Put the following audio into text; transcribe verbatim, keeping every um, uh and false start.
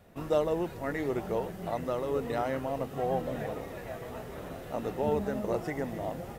அந்த அளவு பணிவு இருக்கோ அந்த அளவு நியாயமான கோபமும் வரும். அந்த கோபத்தின் ரசிகன் நான்.